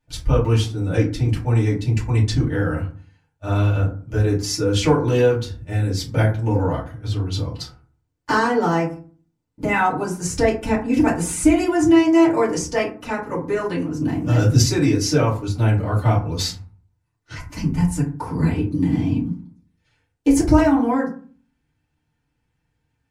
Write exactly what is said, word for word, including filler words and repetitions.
It's published in the eighteen twenty, eighteen twenty-two era, uh, but it's uh, short-lived, and it's back to Little Rock as a result. I like, now, was the state cap, you talking about the city was named that, or the state capitol building was named that? Uh, the city itself was named Arcopolis. I think that's a great name. It's a play on word.